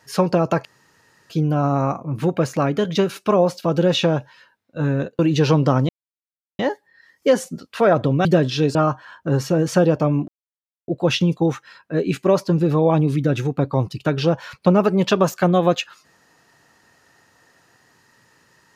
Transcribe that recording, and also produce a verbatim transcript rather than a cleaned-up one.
są te ataki na W P Slider, gdzie wprost w adresie, który idzie żądanie, jest twoja domena, widać, że jest seria tam ukośników i w prostym wywołaniu widać W P config, także to nawet nie trzeba skanować